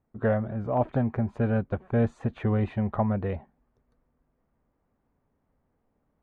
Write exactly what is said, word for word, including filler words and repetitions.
program is often considered the first situation comedy.